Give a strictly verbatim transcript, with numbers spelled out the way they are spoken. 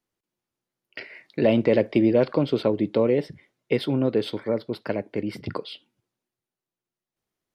La interactividad con sus auditores es uno de sus rasgos característicos.